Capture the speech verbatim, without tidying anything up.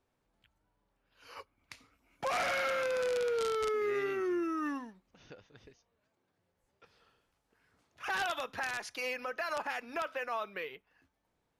Boom! Hell of a pass, Kane. Modelo had nothing on me.